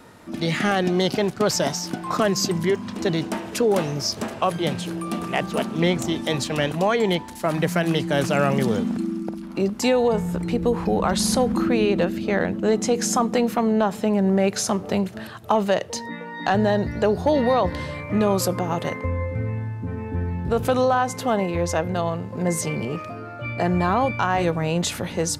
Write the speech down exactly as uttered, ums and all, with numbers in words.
The hand-making process contributes to the tones of the instrument. That's what makes the instrument more unique from different makers around the world. You deal with people who are so creative here. They take something from nothing and make something of it. And then the whole world knows about it. For the last twenty years, I've known Mazzini. And now I arrange for his